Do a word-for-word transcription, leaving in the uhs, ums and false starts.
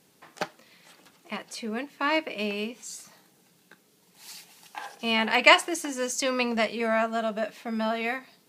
at two and five eighths. And I guess this is assuming that you're a little bit familiar